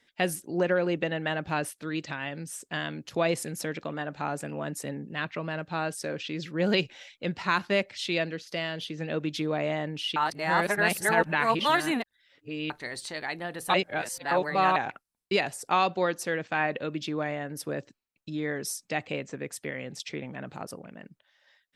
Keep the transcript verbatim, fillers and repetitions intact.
has literally been in menopause three times, um, twice in surgical menopause and once in natural menopause. So she's really empathic. She understands. She's an O B G Y N. She uh, yeah, doctors too. I noticed I, uh, that where uh, yes, all board certified O B G Y Ns with years, decades of experience treating menopausal women.